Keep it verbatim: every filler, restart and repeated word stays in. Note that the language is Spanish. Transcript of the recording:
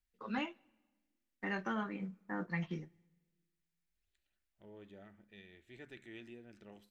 comer, pero todo bien, todo tranquilo. Oh, ya. Eh, fíjate que hoy el día en el trabajo